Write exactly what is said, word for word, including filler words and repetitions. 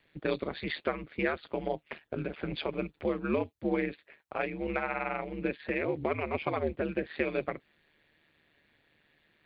de otras instancias como el Defensor del Pueblo, pues hay una un deseo, bueno, no solamente el deseo de participar,